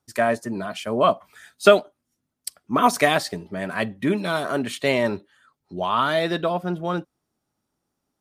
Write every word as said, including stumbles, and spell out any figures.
These guys did not show up. So Myles Gaskins, man, I do not understand why the Dolphins wanted